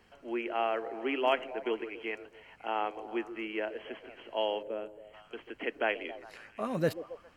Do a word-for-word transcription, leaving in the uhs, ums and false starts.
We are relighting the building again um, with the uh, assistance of uh, Mister Ted Bailey. Oh, that's